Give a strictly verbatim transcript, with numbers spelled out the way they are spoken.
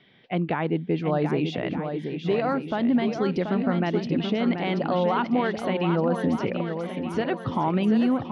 and guided visualization. And guided visualization. They are fundamentally different from meditation and a lot more exciting to listen to. Instead of calming you